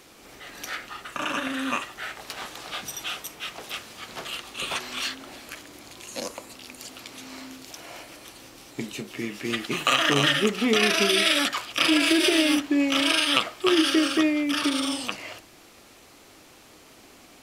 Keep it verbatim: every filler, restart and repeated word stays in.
Who's your baby? Who's your baby? Who's your baby? Who's your baby?